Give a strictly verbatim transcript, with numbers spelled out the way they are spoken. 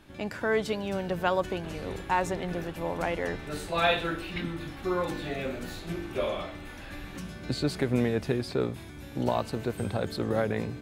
encouraging you and developing you as an individual writer. The slides are cued to Pearl Jam and Snoop Dogg. It's just given me a taste of lots of different types of writing.